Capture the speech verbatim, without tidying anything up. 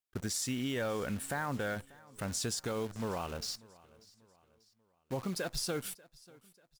with the C E O and founder, Francisco Morales. Welcome to episode